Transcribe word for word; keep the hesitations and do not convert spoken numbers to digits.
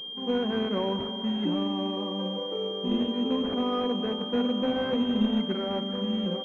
Verostia, in tu sardec perdei gratia.